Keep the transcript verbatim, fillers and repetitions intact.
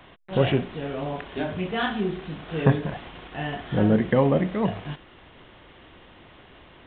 Push it. Or yeah. My dad used to do... Uh, now let it go, let it go.